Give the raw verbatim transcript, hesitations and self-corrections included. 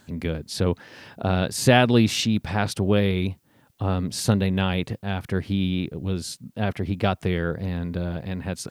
good. So uh, sadly, she passed away um, Sunday night after he was after he got there and uh, and had